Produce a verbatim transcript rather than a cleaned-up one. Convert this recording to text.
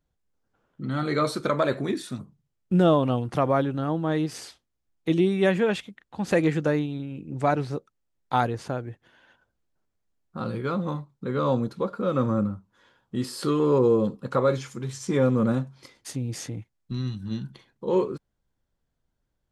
Não é legal, você trabalha com isso? Não, não, trabalho não, mas ele ajuda, acho que consegue ajudar em, em várias áreas, sabe? Ah, legal, legal, muito bacana, mano. Isso acaba diferenciando, né? Sim, sim. Uhum.